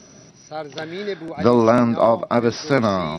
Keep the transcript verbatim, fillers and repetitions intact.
the land of Avicenna.